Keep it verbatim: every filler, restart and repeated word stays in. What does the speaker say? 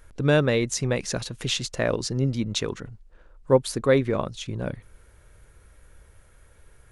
The mermaids he makes out of fishes' tails and Indian children. Robs the graveyards, you know.